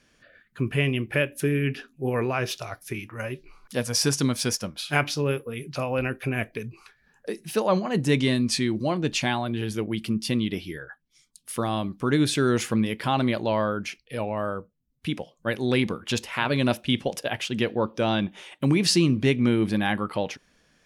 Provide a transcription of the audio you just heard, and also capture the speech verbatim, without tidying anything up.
companion pet food or livestock feed, right? It's a system of systems. Absolutely. It's all interconnected. Phil, I want to dig into one of the challenges that we continue to hear from producers, from the economy at large, are people, right? Labor, just having enough people to actually get work done. And we've seen big moves in agriculture.